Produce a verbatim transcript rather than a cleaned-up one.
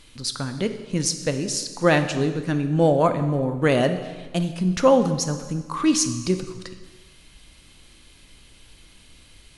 described it, his face gradually becoming more and more red, and he controlled himself with increasing difficulty.